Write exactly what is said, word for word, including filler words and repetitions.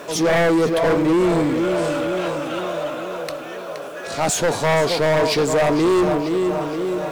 جای تو نیم، خس و خاشاک زمین